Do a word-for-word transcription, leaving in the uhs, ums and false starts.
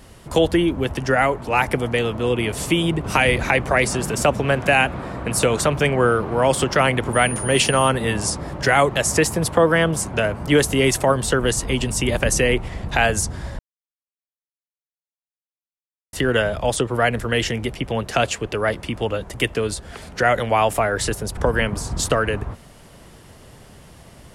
Difficulty with the drought, lack of availability of feed, high high prices to supplement that. And so something we're we're also trying to provide information on is drought assistance programs. The U S D A's Farm Service Agency, F S A, has here to also provide information and get people in touch with the right people to, to get those drought and wildfire assistance programs started.